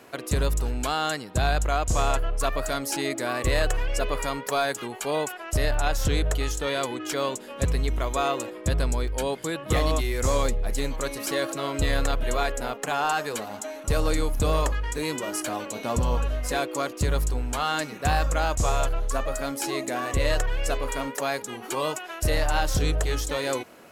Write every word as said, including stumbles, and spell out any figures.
Квартира в тумане, да, я пропах запахом сигарет, запахом твоих духов. Все ошибки, что я учел, это не провалы, это мой опыт, бро. Я не герой, один против всех, но мне наплевать на правила. Делаю вдох, дым ласкал потолок. Вся квартира в тумане, да, я пропах запахом сигарет, запахом твоих духов. Все ошибки, что я учел.